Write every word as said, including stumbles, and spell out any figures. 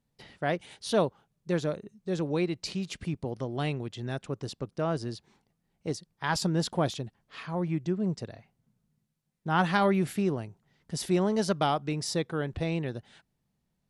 right? So there's a there's a way to teach people the language, and that's what this book does, is, is ask them this question: how are you doing today? Not how are you feeling, because feeling is about being sick or in pain. Or the,